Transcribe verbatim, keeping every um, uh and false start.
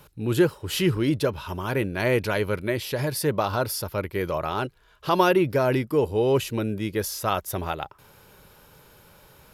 مجھے خوشی ہوئی جب ہمارے نئے ڈرائیور نے شہر سے باہر سفر کے دوران ہماری گاڑی کو ہوش مندی کے ساتھ سنبھالا۔